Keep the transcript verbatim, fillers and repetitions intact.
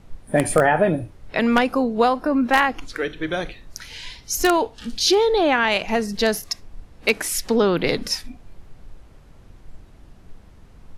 Thanks for having me. And Michael, welcome back. It's great to be back. So, Gen A I has just exploded.